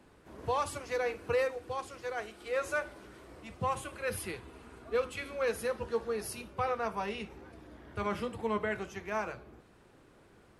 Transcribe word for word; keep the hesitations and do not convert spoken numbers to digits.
possam gerar emprego, possam gerar riqueza e possam crescer. Eu tive um exemplo que eu conheci em Paranavaí, estava junto com o Norberto Tigara,